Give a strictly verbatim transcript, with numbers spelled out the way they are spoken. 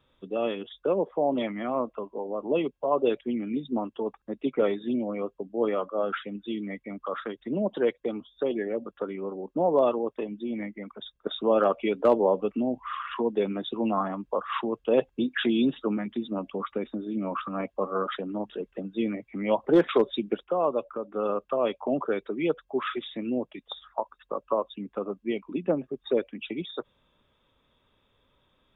Daļai uz telefoniem, jā, to var lejupādēt viņu un izmantot ne tikai ziņojot par bojā gājušiem dzīvniekiem, kā šeit ir notriektiem uz ceļa, jā, bet arī varbūt novērotiem dzīvniekiem, kas, kas vairāk iet dabā, bet, nu, šodien mēs runājam par šo te, šī instrumentu izmantošanai ziņošanai par šiem notriektiem dzīvniekiem, jo priekšrocība ir tāda, ka tā ir konkrēta vieta, kur šis ir noticis fakts, kā tāds viņu tātad viegli identificēt, viņš ir izsakts.